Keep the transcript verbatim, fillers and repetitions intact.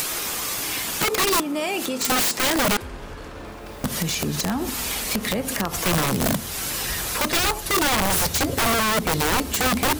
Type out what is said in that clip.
Ve yine geçmişten taşıyacağım. Fikret Kaptanoğlu. Fotoğraf turlarımız için önemli bir yer çünkü